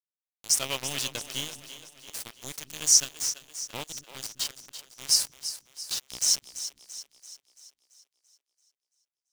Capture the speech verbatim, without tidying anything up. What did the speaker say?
Estava longe daqui, foi muito interessante. Logo depois de isso,